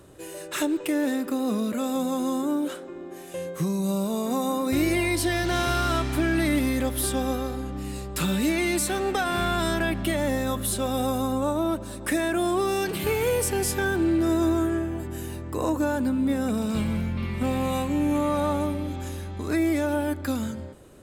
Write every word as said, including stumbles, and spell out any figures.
함께 걸어 우오, 이젠 아플 일 없어 더 이상 바랄 게 없어 괴로운 이 세상 널 꼭 안으면 oh, oh, we are gone